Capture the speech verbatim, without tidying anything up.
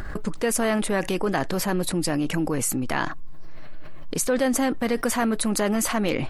북대서양조약기구 나토 사무총장이 경고했습니다. 스톨텐베르크 사무총장은 삼 일